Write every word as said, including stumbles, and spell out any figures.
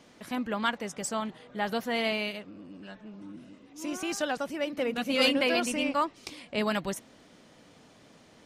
ejemplo, martes, que son las doce de... Sí, sí, son las doce y veinte, veinticinco doce y veinte, minutos, veinticinco. Sí. Eh, bueno, pues